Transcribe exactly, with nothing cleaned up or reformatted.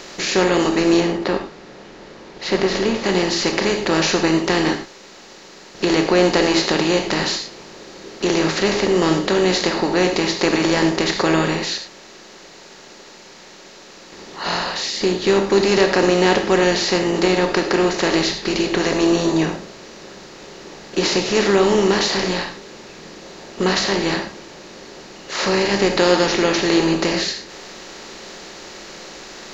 Un solo movimiento. Se deslizan en secreto a su ventana y le cuentan historietas y le ofrecen montones de juguetes de brillantes colores. Ah, si yo pudiera caminar por el sendero que cruza el espíritu de mi niño y seguirlo aún más allá, más allá, fuera de todos los límites.